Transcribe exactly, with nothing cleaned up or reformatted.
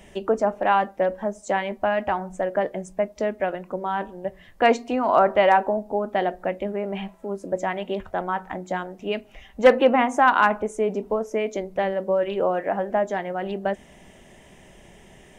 कुछ अफराद फंस जाने पर town circle inspector Praveen Kumar कश्तियों और तैराकों को तलब करते हुए महफूज बचाने के इक़दामात अंजाम दिए, जबकि भैंसा आरटीसी डिपो से चिंतल, बोरी और हल्दा जाने वाली बस